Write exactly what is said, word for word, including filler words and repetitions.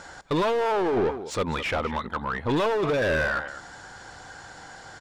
Hello! Suddenly shouted Montgomery. Hello there!